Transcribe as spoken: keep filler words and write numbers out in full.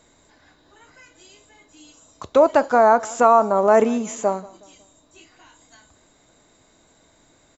кто такая оксана лариса